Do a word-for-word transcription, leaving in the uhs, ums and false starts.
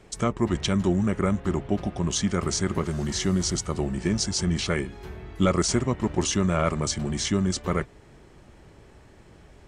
está aprovechando una gran pero poco conocida reserva de municiones estadounidenses en Israel. La reserva proporciona armas y municiones para